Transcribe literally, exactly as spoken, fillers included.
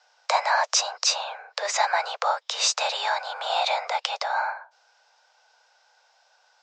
手のおちんちん無様に勃起してるように見えるんだけど、